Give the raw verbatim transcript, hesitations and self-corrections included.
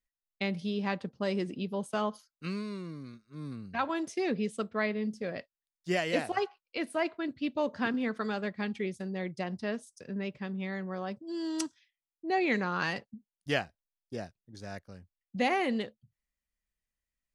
and he had to play his evil self. Mm, mm. That one too. He slipped right into it. Yeah, yeah. It's like it's like when people come here from other countries and they're dentists and they come here and we're like, mm, no, you're not. Yeah, yeah, exactly. Then